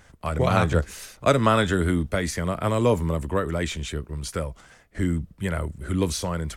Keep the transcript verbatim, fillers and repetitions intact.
I had a what manager. Happened? I had a manager who basically, and I, and I love him and I have a great relationship with him still, who, you know, who loves signing